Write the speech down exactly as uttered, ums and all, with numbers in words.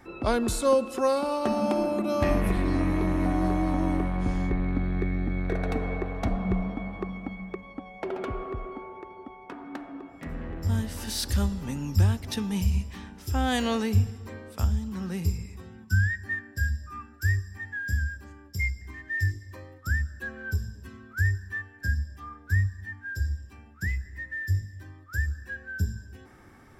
I'm so proud of you. Life is coming back to me, finally, finally.